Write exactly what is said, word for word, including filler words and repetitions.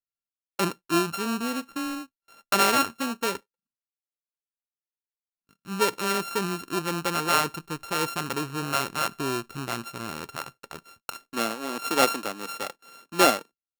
an aging beauty queen, and I don't think that that Aniston has even been allowed to portray somebody who might not be conventionally attractive. No, well, that's what I've done with that. No,